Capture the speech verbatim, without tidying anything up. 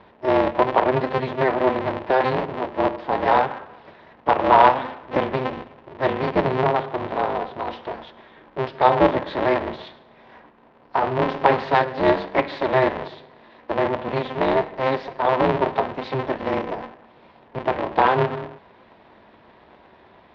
Eh, quan parlem de turisme agroalimentari no pot fallar parlar del vi, del vi que venim a les contrades nostres. Uns caldos excel·lents, amb uns paisatges excel·lents. L'enoturisme és algo importantíssim per Lleida i per tant